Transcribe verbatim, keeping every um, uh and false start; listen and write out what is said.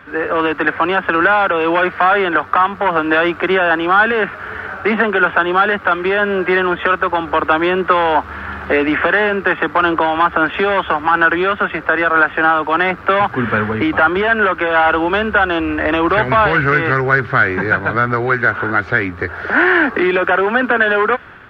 de, o de telefonía celular o de wifi en los campos donde hay cría de animales. Dicen que los animales también tienen un cierto comportamiento eh, diferente, se ponen como más ansiosos, más nerviosos y estaría relacionado con esto. Y también lo que argumentan en, en Europa... Un pollo es que... hecho al wifi, digamos, dando vueltas con aceite. Y lo que argumentan en Europa...